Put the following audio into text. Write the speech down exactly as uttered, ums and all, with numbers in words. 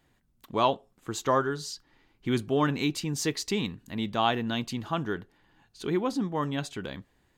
Well, for starters, he was born in eighteen sixteen and he died in nineteen hundred, so he wasn't born yesterday.